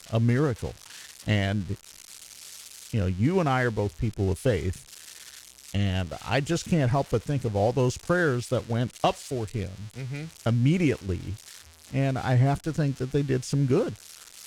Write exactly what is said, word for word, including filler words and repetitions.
a miracle. And, you know, you and I are both people of faith, and I just can't help but think of all those prayers that went up for him mm-hmm. immediately, and I have to think that they did some good.